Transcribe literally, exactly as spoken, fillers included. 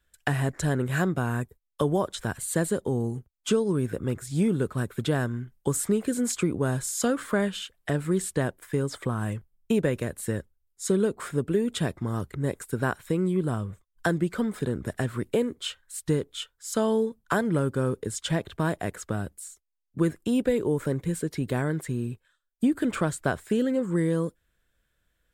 A head-turning handbag, a watch that says it all, jewelry that makes you look like the gem, or sneakers and streetwear so fresh every step feels fly. eBay gets it. So look for the blue check mark next to that thing you love and be confident that every inch, stitch, sole, and logo is checked by experts. With eBay Authenticity Guarantee, you can trust that feeling of real